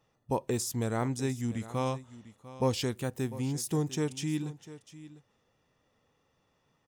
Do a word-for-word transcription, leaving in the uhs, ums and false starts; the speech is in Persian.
با اسم رمز یوریکا با شرکت وینستون چرچیل